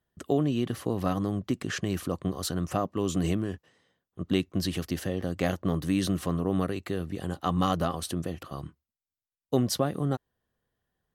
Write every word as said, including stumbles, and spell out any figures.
ohne jede Vorwarnung dicke Schneeflocken aus einem farblosen Himmel und legten sich auf die Felder, Gärten und Wiesen von Romerike wie eine Armada aus dem Weltraum. Um zwei Uhr